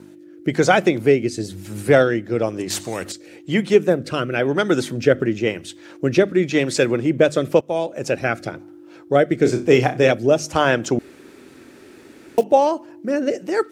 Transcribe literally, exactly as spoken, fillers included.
because I think Vegas is very good on these sports. You give them time, and I remember this from Jeopardy James. When Jeopardy James said when he bets on football, it's at halftime, right? Because they, ha- they have less time to... Football, man, they, they're